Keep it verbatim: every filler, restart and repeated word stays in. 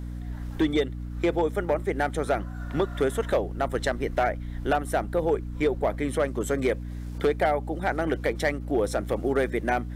Tuy nhiên, Hiệp hội Phân bón Việt Nam cho rằng mức thuế xuất khẩu năm phần trăm hiện tại làm giảm cơ hội, hiệu quả kinh doanh của doanh nghiệp. Thuế cao cũng hạ năng lực cạnh tranh của sản phẩm ure Việt Nam